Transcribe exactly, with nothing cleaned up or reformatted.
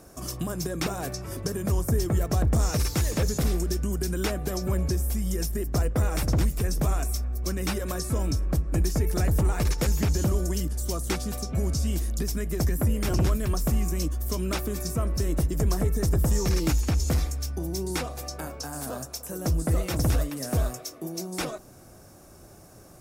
Man, them bad. Better not say we are bad pass. Everything what they do, then the left them when they see us, they bypass. Weekends pass. When they hear my song, then they shake like flag. Envy the Louis, so I switch it to Gucci. These niggas can see me, I'm running my season. From nothing to something, even my haters, they feel me. Ooh, ah, ah, tell them what they on fire. Ooh.